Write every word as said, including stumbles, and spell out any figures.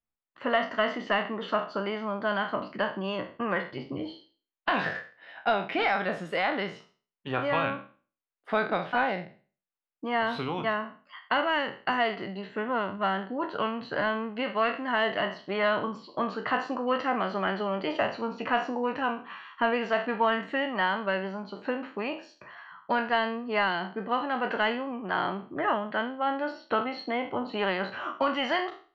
vielleicht dreißig Seiten geschafft zu lesen und danach habe ich gedacht, nee, möchte ich nicht. Ach, okay, aber das ist ehrlich. Ja, voll. Ja. Vollkommen fein. Ja, absolut. Ja. Aber halt, die Filme waren gut und ähm, wir wollten halt, als wir uns unsere Katzen geholt haben, also mein Sohn und ich, als wir uns die Katzen geholt haben, haben wir gesagt, wir wollen Filmnamen, weil wir sind so Filmfreaks. Und dann, ja, wir brauchen aber drei Jugendnamen. Ja, und dann waren das Dobby, Snape und Sirius. Und sie sind